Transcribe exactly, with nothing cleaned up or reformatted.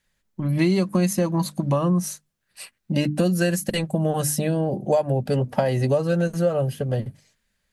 Vi, eu conheci alguns cubanos e todos eles têm em comum assim o, o amor pelo país, igual os venezuelanos também.